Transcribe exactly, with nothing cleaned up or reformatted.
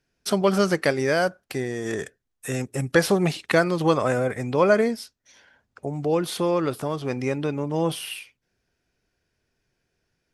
Son bolsas de calidad que en, en pesos mexicanos, bueno, a ver, en dólares, un bolso lo estamos vendiendo en unos